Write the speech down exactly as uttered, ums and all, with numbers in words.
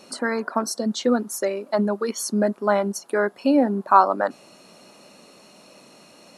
parliamentary constituency in the West Midlands European Parliament.